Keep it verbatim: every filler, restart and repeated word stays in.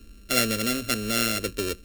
อะไรเนี่ยมานั่งพันหน้าเป็นตูด